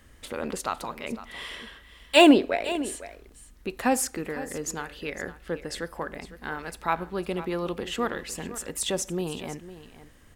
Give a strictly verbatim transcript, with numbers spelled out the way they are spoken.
for them to stop talking. Stop talking. Anyways, Anyways, because Scooter, because Scooter is not here, is not for, here this recording, for this recording, um, it's probably going to be a little bit shorter since it's just me, and